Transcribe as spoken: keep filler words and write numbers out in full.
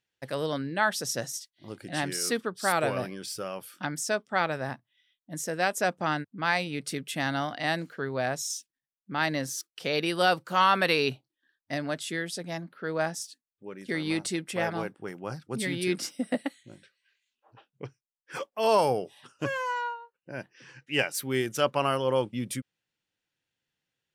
like a little narcissist. Look at and you. I'm super proud of it. Spoiling yourself. I'm so proud of that. And so that's up on my YouTube channel and Crew West. Mine is Katie Love Comedy. And what's yours again, Crew West? What do you Your YouTube about? channel. Wait, wait, what? What's Your YouTube? YouTube? Oh. Yes, we it's up on our little YouTube